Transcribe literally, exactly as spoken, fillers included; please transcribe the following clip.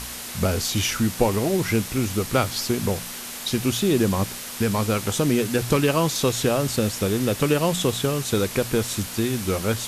ben, si je suis pas gros, j'ai plus de place, tu sais. Bon, c'est aussi élémentaire, élémentaire que ça, mais la tolérance sociale s'est installée. La tolérance sociale, c'est la capacité de respecter